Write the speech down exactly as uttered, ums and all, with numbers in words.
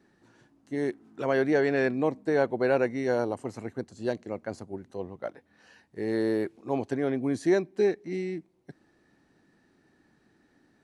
que la mayoría viene del norte a cooperar aquí a la Fuerza Regimiento Chillán, que no alcanza a cubrir todos los locales. Eh, no hemos tenido ningún incidente y